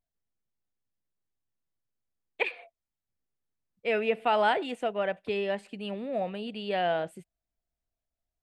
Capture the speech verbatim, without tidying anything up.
Eu ia falar isso agora, porque eu acho que nenhum homem iria se.